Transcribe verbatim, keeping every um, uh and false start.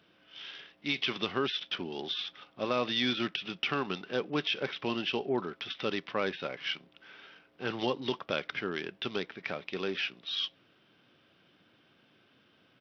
Each of the Hurst tools allow the user to determine at which exponential order to study price action and what look-back period to make the calculations.